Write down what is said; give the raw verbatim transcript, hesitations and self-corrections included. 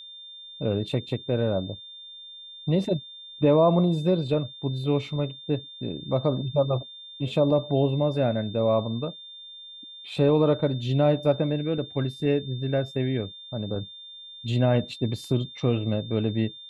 Öyle çekecekler herhalde. Neyse, devamını izleriz canım. Bu dizi hoşuma gitti. Ee, bakalım inşallah inşallah bozmaz yani hani devamında. Şey olarak hani cinayet zaten beni böyle polisiye diziler seviyor. Hani böyle cinayet işte bir sır çözme böyle bir